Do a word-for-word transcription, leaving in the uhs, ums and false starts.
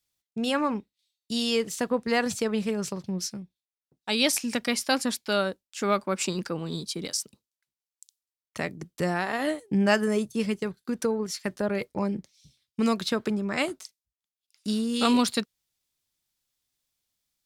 мемом, и с такой популярностью я бы не хотела столкнуться. А если такая ситуация, что чувак вообще никому не интересный? Тогда надо найти хотя бы какую-то область, в которой он много чего понимает. И... А может, это